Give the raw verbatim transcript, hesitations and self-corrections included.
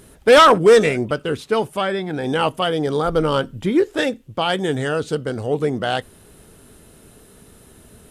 They are winning, but they're still fighting, and they're now fighting in Lebanon. Do you think Biden and Harris have been holding back?